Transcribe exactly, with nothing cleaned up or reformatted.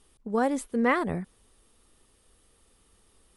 What is the matter?